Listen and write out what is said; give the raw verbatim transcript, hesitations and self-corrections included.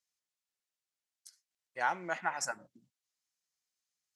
يا عم احنا حسبنا.